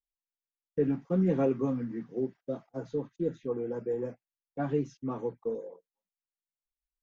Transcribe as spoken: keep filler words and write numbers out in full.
C'est le premier album du groupe à sortir sur le label Charisma Records.